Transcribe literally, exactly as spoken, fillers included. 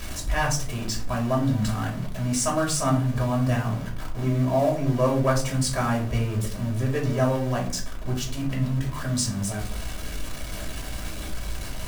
It's past eight by London time, and the summer sun had gone down, leaving all the low western sky bathed in a vivid yellow light which deepened into crimson as I